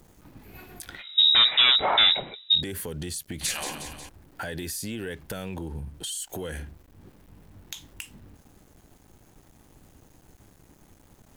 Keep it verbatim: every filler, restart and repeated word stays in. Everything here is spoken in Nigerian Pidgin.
Dey for this picture, I dey see rectangle, square.